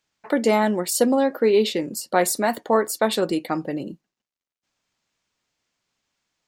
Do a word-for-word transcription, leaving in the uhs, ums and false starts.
Dapper Dan were similar creations by Smethport Specialty Company.